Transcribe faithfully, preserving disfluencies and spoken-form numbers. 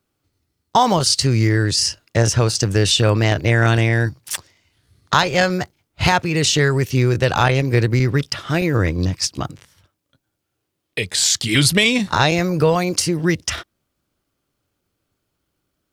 almost two years as host of this show, Matt and Air on Air. I am happy to share with you that I am going to be retiring next month. Excuse me? I am going to retire.